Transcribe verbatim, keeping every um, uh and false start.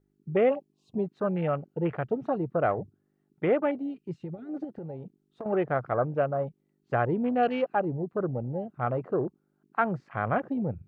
बे Smithsonian रैखाथुमसालिफोराव बेबायदि एसेबां जोथोनै संरैखा खालामजानाय जारिमिनारि आरिमुफोर मोननो हानायखौ आं सानाखैमोन।